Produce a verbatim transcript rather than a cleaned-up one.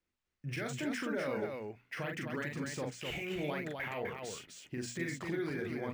Justin Trudeau tried to grant himself king-like powers. He has stated clearly that he wants